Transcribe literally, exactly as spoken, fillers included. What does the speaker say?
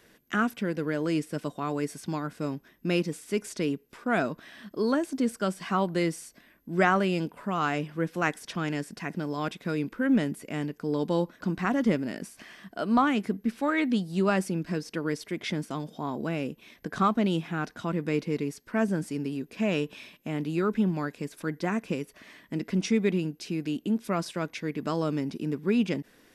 After the release of Huawei's smartphone Mate sixty Pro, let's discuss how this rallying cry reflects China's technological improvements and global competitiveness. Uh, Mike, before the U S imposed restrictions on Huawei, the company had cultivated its presence in the U K and European markets for decades and contributing to the infrastructure development in the region.